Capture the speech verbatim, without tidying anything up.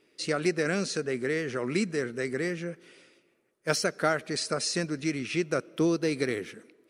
Se a liderança da igreja, o líder da igreja, essa carta está sendo dirigida a toda a igreja.